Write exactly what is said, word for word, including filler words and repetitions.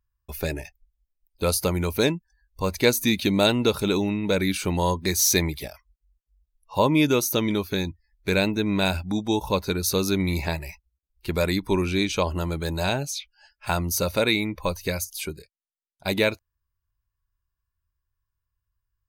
داستامینوفن پادکستی که من داخل اون برای شما قصه میگم. حامی داستامینوفن برند محبوب و خاطره‌ساز میهنه که برای پروژه شاهنامه به نثر همسفر این پادکست شده. اگر